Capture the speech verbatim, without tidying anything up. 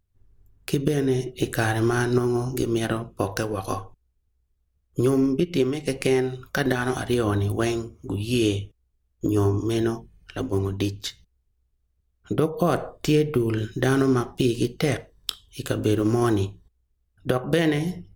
ki bene i kare ma nwongo gimito poke woko. Nyom bitime keken ka dano aryo-ni weng guye nyom meno labongo dic. Dog ot tye dul dano ma pigi tek i kabedo moni, dok bene